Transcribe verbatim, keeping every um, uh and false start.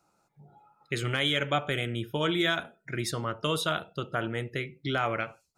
Es una hierba perennifolia, rizomatosa, totalmente glabra.